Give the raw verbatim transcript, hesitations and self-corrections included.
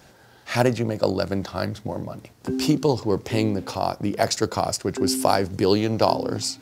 How did you make eleven times more money? The people who are paying the, co the extra cost, which was five billion dollars,